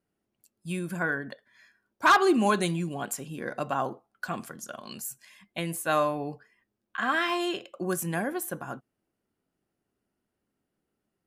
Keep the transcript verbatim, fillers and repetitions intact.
you've heard probably more than you want to hear about comfort zones. And so I was nervous about